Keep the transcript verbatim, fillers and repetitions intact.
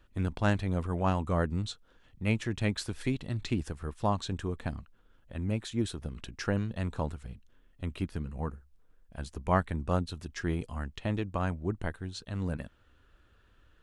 In the planting of her wild gardens, nature takes the feet and teeth of her flocks into account, and makes use of them to trim and cultivate, and keep them in order, as the bark and buds of the tree are tended by woodpeckers and linnet.